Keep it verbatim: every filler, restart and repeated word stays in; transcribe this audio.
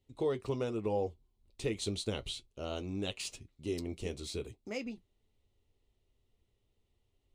Corey Clement at all take some snaps uh, next game in Kansas City? Maybe.